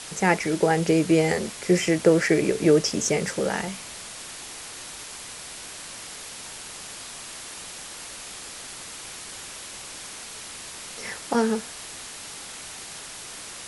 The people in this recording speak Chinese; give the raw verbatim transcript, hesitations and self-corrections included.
价值观这边就是都是有有体现出来。哇。